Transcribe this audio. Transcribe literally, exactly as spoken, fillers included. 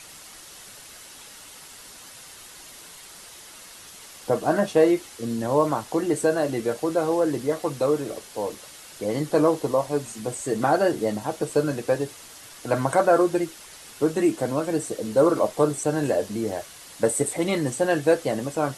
طب انا شايف ان هو مع كل سنة اللي بياخدها هو اللي بياخد دوري الابطال. يعني انت لو تلاحظ بس ما عدا يعني حتى السنة اللي فاتت لما خدها رودري. رودري كان واخد الس- دوري الابطال السنة اللي قبليها. بس في حين ان السنة اللي فاتت يعني مثلا